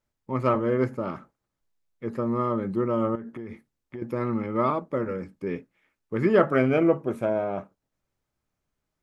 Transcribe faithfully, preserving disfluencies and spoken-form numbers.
Vamos a ver esta, esta nueva aventura, a ver qué, qué tal me va, pero este, pues sí, aprenderlo pues a,